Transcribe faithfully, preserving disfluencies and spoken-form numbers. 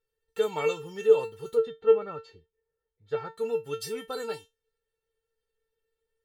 ଚିଲିକା ମାଳଭୂମିରେ ଅଦ୍ଭୁତ ଚିତ୍ରମାନ ଅଛି, ଯାହାକୁ ମୁଁ ବୁଝି ବି ପାରେ ନାହିଁ।